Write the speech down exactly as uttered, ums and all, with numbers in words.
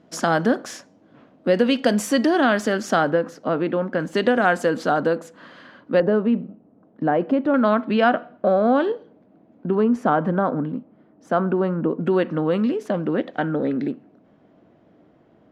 sadhaks. Whether we consider ourselves sadhaks or we don't consider ourselves sadhaks, whether we like it or not, we are all doing sadhana only. Some doing do, do it knowingly, some do it unknowingly.